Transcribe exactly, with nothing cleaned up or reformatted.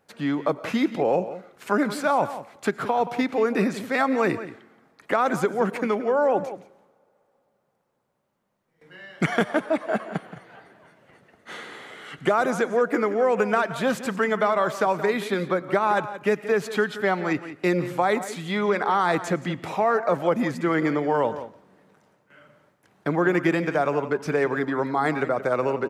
rescue a people for himself, to call people into his family. God is at work in the world. God is at work in the world, and not just to bring about our salvation, but God, get this, church family, invites you and I to be part of what he's doing in the world. And we're going to get into that a little bit today. We're going to be reminded about that a little bit